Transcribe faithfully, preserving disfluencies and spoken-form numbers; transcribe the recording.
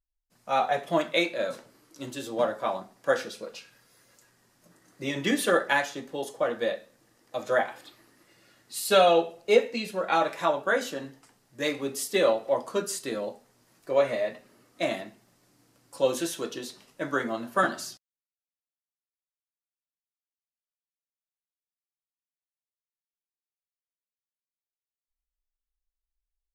uh, at point eight zero into the water column pressure switch. The inducer actually pulls quite a bit of draft. So if these were out of calibration, they would still, or could still, go ahead and close the switches and bring on the furnace.